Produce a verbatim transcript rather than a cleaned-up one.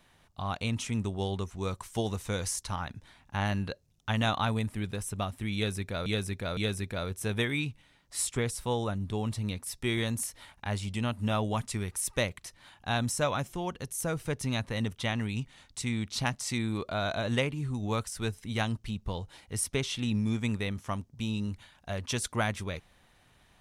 are entering the world of work for the first time. And I know I went through this about three years ago, years ago, years ago. It's a very stressful and daunting experience as you do not know what to expect. Um, so I thought it's so fitting at the end of January to chat to uh, a lady who works with young people, especially moving them from being uh, just graduate.